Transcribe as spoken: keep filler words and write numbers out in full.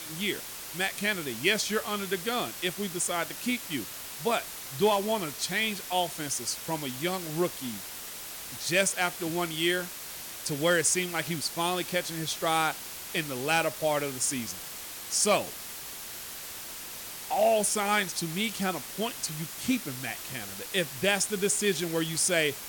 year. Matt Kennedy, yes, you're under the gun if we decide to keep you. But do I want to change offenses from a young rookie just after one year to where it seemed like he was finally catching his stride in the latter part of the season? So all signs to me kind of point to you keeping Matt Canada. If that's the decision where you say,